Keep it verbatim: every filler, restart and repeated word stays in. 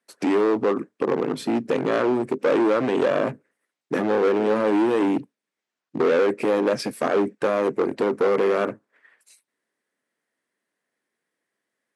tío, por, por lo menos si tenga algo que pueda ayudarme, ya déjame ver mi hoja de vida y voy a ver qué le hace falta, de pronto le puedo agregar